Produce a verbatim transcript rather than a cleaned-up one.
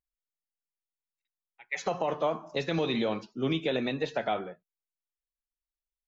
Aquesta porta és de modillons, l'únic element destacable.